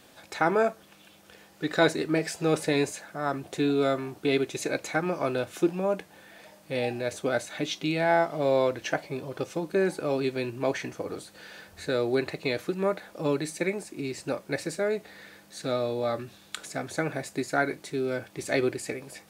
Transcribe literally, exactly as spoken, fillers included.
timer, because it makes no sense um, to um, be able to set a timer on a food mode, and as well as H D R or the tracking autofocus or even motion photos. So when taking a food mode, all these settings is not necessary. So um, Samsung has decided to uh, disable the settings.